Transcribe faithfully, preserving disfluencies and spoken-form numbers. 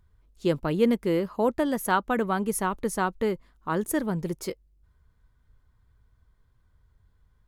என் பையனுக்கு ஹோட்டல்ல சாப்பாடு வாங்கி சாப்பிட்டு சாப்பிட்டு அல்சர் வந்துடுச்சு.